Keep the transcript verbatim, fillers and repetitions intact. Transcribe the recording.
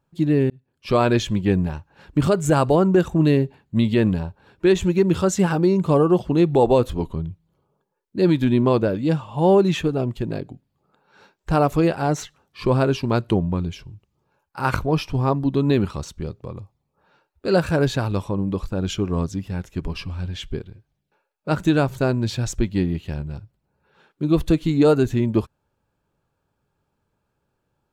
گیره، شوهرش میگه نه. میخواد زبان بخونه، میگه نه. بهش میگه میخواستی همه این کارا رو خونه بابات بکنی. نمیدونی مادر، یه حالی شدم که نگو. طرفای عصر شوهرش اومد دنبالشون. اخماش تو هم بود و نمیخواست بیاد بالا. بالاخره شهلا خانم دخترش رو راضی کرد که با شوهرش بره. وقتی رفتن نشست به گریه کردن. میگفت تو که یادت این دختر